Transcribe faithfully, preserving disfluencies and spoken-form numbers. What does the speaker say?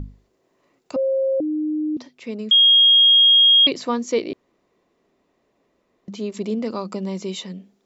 training. It's one said within the organization.